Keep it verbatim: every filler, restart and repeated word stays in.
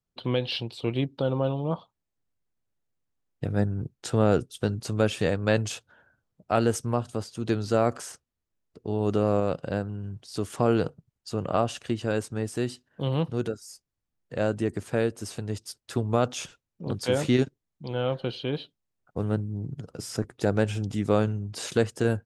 du Menschen so lieb, deiner Meinung nach? Ja, wenn zum, wenn zum Beispiel ein Mensch alles macht, was du dem sagst, oder ähm, so voll so ein Arschkriecher ist mäßig, Mhm. nur dass er dir gefällt, das finde ich too much und zu Okay. viel. Ja, verstehe ich. Und wenn es gibt ja Menschen, die wollen das Schlechte